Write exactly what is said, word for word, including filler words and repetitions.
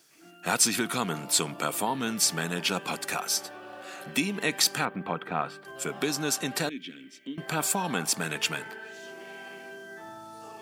Herzlich willkommen zum Performance Manager Podcast, dem Expertenpodcast für Business Intelligence und Performance Management.